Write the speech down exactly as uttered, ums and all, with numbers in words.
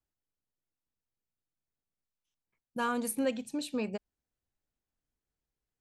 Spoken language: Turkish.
Daha öncesinde gitmiş miydin?